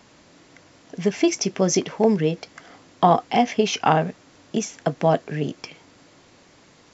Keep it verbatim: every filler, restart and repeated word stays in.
The Fixed Deposit Home Rate or F H R is a board rate